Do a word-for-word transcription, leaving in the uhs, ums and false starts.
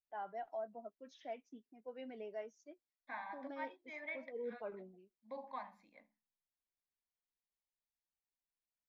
किताब है और बहुत कुछ शायद सीखने को भी मिलेगा इससे। हाँ, तो मैं तुम्हारी इसको फेवरेट जरूर पढ़ूंगी। बुक कौन सी है?